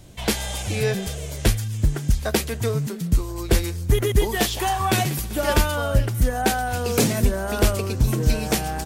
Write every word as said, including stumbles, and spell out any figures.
Yeah. Do, do, do, do, yeah, yeah. D J K Y,